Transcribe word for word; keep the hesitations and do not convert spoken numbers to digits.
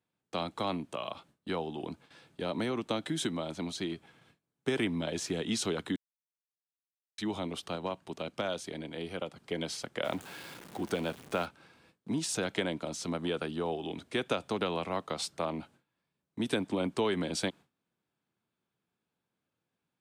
kantaa jouluun. Ja me joudutaan kysymään semmoisia perimmäisiä isoja kysymyksiä. Juhannus tai vappu tai pääsiäinen ei herätä kenessäkään, kuten että missä ja kenen kanssa mä vietän joulun, ketä todella rakastan, miten tulen toimeen sen